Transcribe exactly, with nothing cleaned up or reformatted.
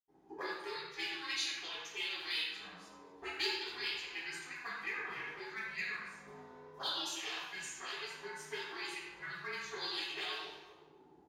Welcome to Nationwide Tale Rangers. We've been in the ranger industry for nearly a hundred years. Almost half this time has been spent raising free range-only cattle.